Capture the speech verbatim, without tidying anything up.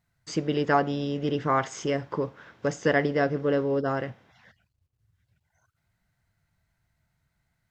possibilità di, di rifarsi, ecco, questa era l'idea che volevo dare.